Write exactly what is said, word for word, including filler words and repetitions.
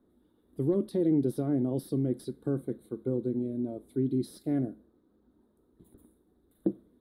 The rotating design also makes it perfect for building in a three D scanner.